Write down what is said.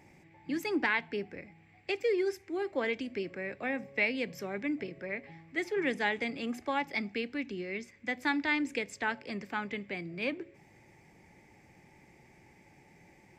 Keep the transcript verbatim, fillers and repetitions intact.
Using bad paper. If you use poor quality paper or a very absorbent paper, this will result in ink spots and paper tears that sometimes get stuck in the fountain pen nib.